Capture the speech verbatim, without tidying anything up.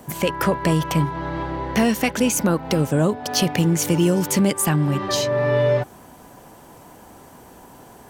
thick cut bacon, perfectly smoked over oak chippings for the ultimate sandwich.